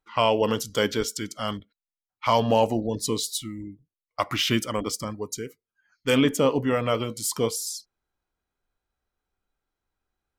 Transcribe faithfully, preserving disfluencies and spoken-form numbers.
how we're meant to digest it and how Marvel wants us to appreciate and understand What If. Then later, Obiora and I are going to discuss